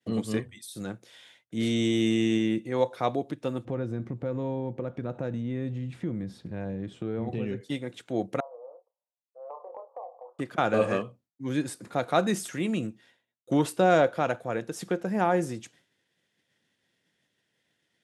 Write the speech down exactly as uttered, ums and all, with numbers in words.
com Uhum. serviços, né. E eu acabo optando, por exemplo, pelo pela pirataria de de filmes, né, isso é uma coisa Entendi. que que, tipo, pra porque, cara, eh, Aham. os es ca cada streaming custa, cara, quarenta, cinquenta reais e tipo